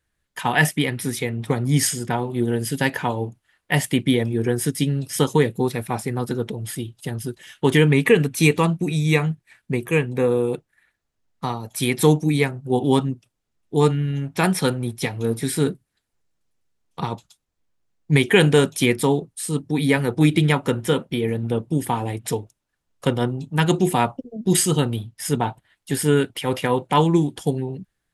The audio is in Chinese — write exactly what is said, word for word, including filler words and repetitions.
考 S B M 之前突然意识到，有人是在考 S D B M， 有人是进社会了过后才发现到这个东西，这样子。我觉得每个人的阶段不一样，每个人的啊、节奏不一样。我我我很赞成你讲的，就是啊、每个人的节奏是不一样的，不一定要跟着别人的步伐来走，可能那个步伐不适合你，是吧？就是条条道路通